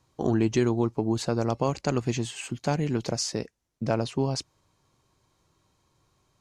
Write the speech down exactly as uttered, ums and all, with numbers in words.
Un leggero colpo bussato alla porta lo fece sussultare e lo trasse dalla sua